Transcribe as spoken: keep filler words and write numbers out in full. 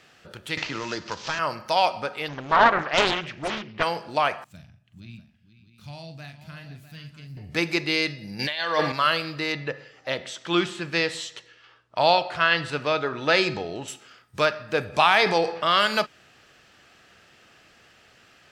particularly profound thought, but in the modern age, we don't like that. We call that kind of thinking bigoted, narrow-minded, exclusivist, all kinds of other labels, but the Bible un